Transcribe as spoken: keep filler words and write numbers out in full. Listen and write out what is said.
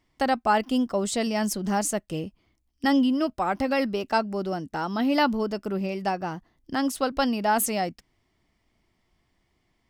ಉತ್ತರ ಪಾರ್ಕಿಂಗ್ ಕೌಶಲ್ಯನ್ ಸುಧಾರ್ಸಕ್ಕೆ ನಂಗ್ ಇನ್ನೂ ಪಾಠಗಳ್ ಬೇಕಾಗ್ಬೋದು ಅಂತ ಮಹಿಳಾ ಬೋಧಕ್ರು ಹೇಳ್ದಾಗ ನಂಗ್ ಸ್ವಲ್ಪ ನಿರಾಸೆ ಆಯ್ತು.